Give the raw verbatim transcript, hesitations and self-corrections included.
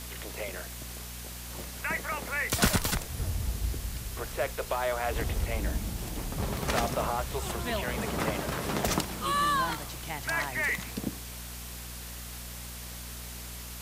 container. Sniper on place! Protect the biohazard container. Stop the hostiles from securing the container. You can run, but you can't hide.